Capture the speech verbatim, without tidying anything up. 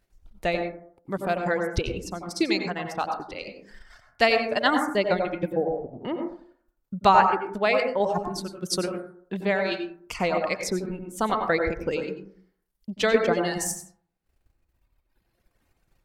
they refer to her as Dee, so I'm assuming her name starts with D. They've announced that they're going to be divorcing, but it, the way it all happens was sort of very chaotic, so we can sum up very quickly. Joe Jonas